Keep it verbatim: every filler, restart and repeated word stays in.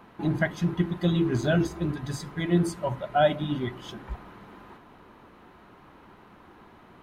Infection typically results in the disappearance of the I D reaction.